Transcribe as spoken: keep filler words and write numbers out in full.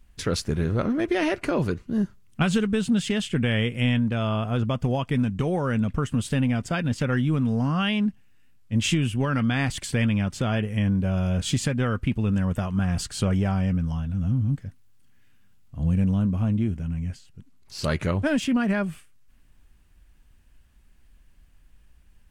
Interested. Maybe I had COVID. Eh. I was at a business yesterday, and uh, I was about to walk in the door, and a person was standing outside, and I said, "Are you in line?" And she was wearing a mask standing outside, and uh, she said there are people in there without masks. So, yeah, I am in line. I thought, oh, okay. I'll wait in line behind you then, I guess. But, Psycho. Eh, she might have...